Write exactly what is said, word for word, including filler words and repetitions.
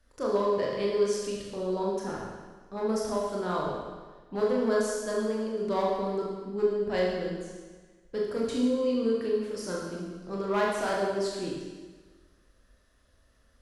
Along that endless street for a long time, almost half an hour, more than once stumbling in the dark on the wooden pavement, but continually looking for something on the right side of the street.